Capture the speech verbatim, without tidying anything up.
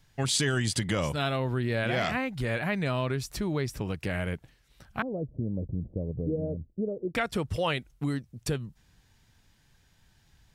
more series to go. It's not over yet. Yeah. I, I get it. I know. There's two ways to look at it. I like seeing my team celebrate. Yeah, man. You know, it got to a point where to